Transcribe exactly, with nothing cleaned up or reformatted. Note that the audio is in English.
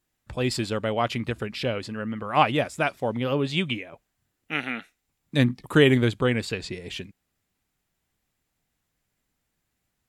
places or by watching different shows and remember, ah, yes, that formula was Yu-Gi-Oh! Mm-hmm. And creating those brain associations.